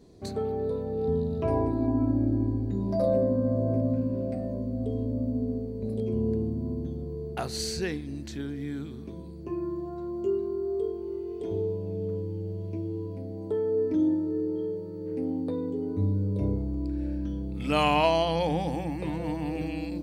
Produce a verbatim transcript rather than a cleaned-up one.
I sing to you. Long